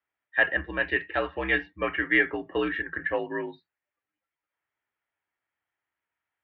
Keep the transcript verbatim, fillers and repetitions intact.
had implemented California's motor vehicle pollution control rules.